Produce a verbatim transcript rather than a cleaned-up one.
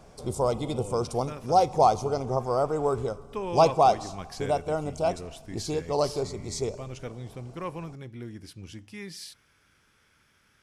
Before I give you the first one, likewise, we're going to cover every word here. Likewise. See that there in the text? You see it? Go like this if you see it. Πάνω σκαρβούνι στο μικρόφωνο, την επιλογή της μουσικής.